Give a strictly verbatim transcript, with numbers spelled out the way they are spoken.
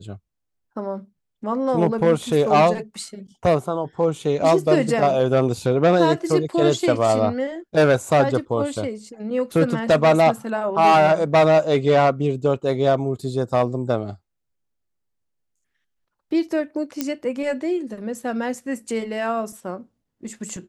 yapacağım. Tamam. Vallahi Sen o olabildiğince Porsche'yi al. olacak bir şey. Tamam sen o Porsche'yi Bir şey al ben bir daha söyleyeceğim. evden dışarı. Bana Sadece elektronik Porsche kelepçe için bağla. mi? Evet sadece Sadece Porsche. Porsche için mi? Yoksa Tutup da Mercedes bana mesela olur ha mu? bana Egea bir nokta dört Egea Multijet aldım deme. bir nokta dört Multijet Egea değil de mesela Mercedes C L A alsan üç buçuk